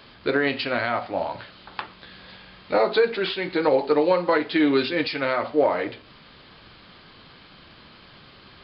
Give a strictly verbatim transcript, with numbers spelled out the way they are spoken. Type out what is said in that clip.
that are inch and a half long. Now it's interesting to note that a one by two is inch and a half wide,